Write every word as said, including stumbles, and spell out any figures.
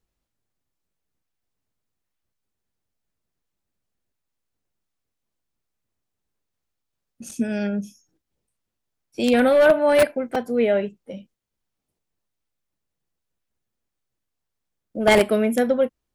Mm, Si yo no duermo hoy es culpa tuya, ¿viste? Dale, comienza tú porque